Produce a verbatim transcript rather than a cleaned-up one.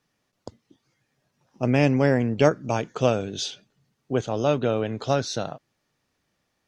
A man wearing dirt bike clothes with a logo in closeup.